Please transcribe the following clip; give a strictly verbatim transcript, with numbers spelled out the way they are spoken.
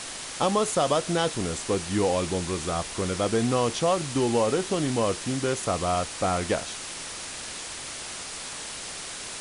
اما سبت نتونست با دیو آلبوم رو ضبط کنه و به ناچار دوباره تونی مارتین به سبت برگشت.